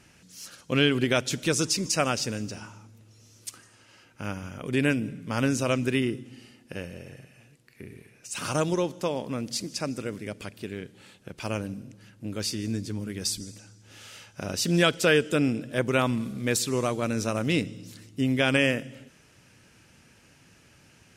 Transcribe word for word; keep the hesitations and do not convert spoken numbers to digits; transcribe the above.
오늘 우리가 주께서 칭찬하시는 자, 아, 우리는 많은 사람들이 에, 그 사람으로부터 오는 칭찬들을 우리가 받기를 바라는 것이 있는지 모르겠습니다. 아, 심리학자였던 에브람 메슬로라고 하는 사람이 인간의